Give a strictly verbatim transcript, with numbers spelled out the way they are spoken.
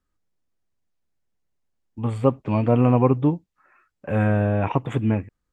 بالظبط، ما ده اللي انا برضو آه حاطه في دماغي.